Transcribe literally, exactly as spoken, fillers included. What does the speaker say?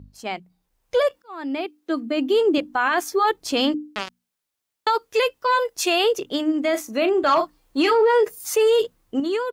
option. Click on it to begin the password change. Now click on change. In this window, you will see new